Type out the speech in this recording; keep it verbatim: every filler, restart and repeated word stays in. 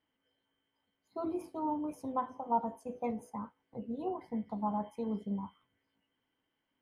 Tuli s wawis-nneɣ tabrat i talsa, d yiwet n tebrat i wezneɣ.